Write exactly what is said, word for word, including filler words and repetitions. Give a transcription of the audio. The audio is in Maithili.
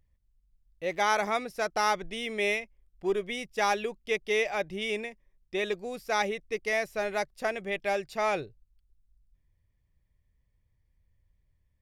एगारहम शताब्दीमे पूर्वी चालुक्य के अधीन तेलुगु साहित्यकेँ संरक्षण भेटल छल।